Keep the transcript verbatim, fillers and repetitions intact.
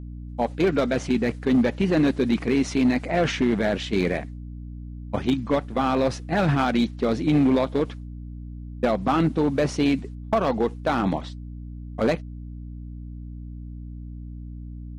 A Példabeszédek könyve tizenötödik részének első versére. A higgadt válasz elhárítja az indulatot, de a bántó beszéd haragot támaszt. A leg